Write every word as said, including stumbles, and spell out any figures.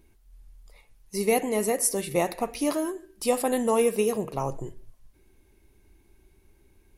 Sie werden ersetzt durch Wertpapiere, die auf eine neue Währung lauten.